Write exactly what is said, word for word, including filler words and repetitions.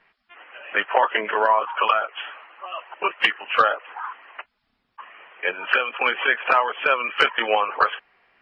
a parking garage collapse with people trapped. And seven twenty-six, Tower seven fifty-one, rescue.